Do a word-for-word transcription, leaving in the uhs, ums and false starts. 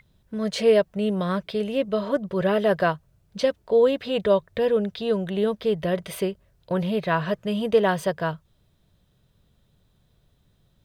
मुझे अपनी माँ के लिए बहुत बुरा लगा जब कोई भी डॉक्टर उनकी उंगलियों के दर्द से उन्हें राहत नहीं दिला सका।